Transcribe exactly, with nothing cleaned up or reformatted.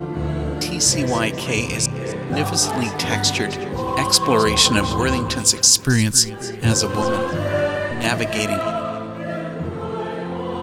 T C Y K is a magnificently textured exploration of Worthington's experience as a woman navigating